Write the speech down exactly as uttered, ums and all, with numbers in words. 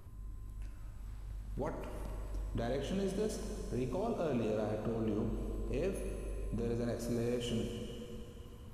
What direction is this? Recall earlier I had told you, if there is an acceleration